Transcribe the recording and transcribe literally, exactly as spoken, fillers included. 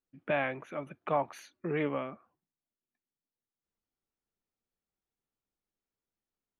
banks of the Cooks River.